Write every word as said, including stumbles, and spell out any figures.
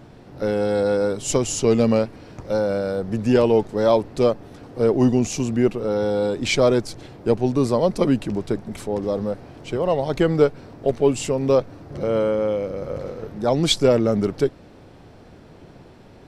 e, söz söyleme, e, bir diyalog veyahut da e, uygunsuz bir e, işaret yapıldığı zaman tabii ki bu teknik faul verme şey var ama hakem de o pozisyonda e, yanlış değerlendirip tek